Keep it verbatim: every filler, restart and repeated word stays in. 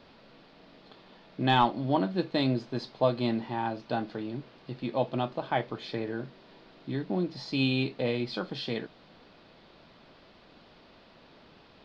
Now, one of the things this plugin has done for you, if you open up the Hypershader, you're going to see a surface shader.